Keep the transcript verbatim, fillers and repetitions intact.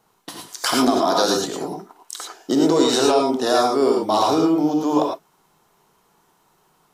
감나 맞아지죠. 인도 이슬람 대학의 마흐무드